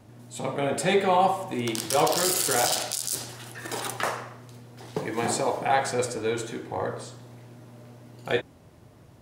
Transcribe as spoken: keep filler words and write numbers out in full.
So I'm going to take off the Velcro strap, give myself access to those two parts. I